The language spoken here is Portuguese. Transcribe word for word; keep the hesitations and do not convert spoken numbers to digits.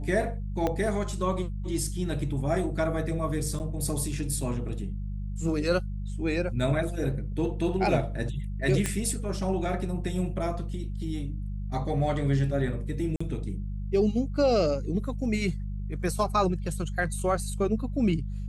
qualquer, qualquer hot dog de esquina que tu vai, o cara vai ter uma versão com salsicha de soja pra ti. Zoeira, zoeira. Não é zoeira, cara. Todo, todo cara, lugar. É, é eu... difícil tu achar um lugar que não tenha um prato que, que acomode um vegetariano, porque tem muito aqui. Eu nunca, eu nunca comi. O pessoal fala muito questão de carne de soja, essas coisas, eu nunca comi.